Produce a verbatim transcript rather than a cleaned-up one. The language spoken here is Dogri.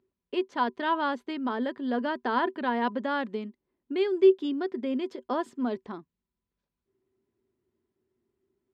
एह् छात्रावास दे मालक लगातार कराया बधाऽ 'रदे न, में उं'दी कीमत देने च असमर्थ आं।